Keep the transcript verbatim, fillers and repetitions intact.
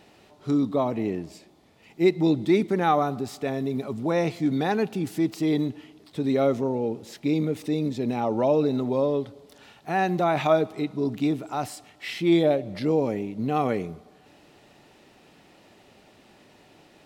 who God is. It will deepen our understanding of where humanity fits in to the overall scheme of things and our role in the world. And I hope it will give us sheer joy knowing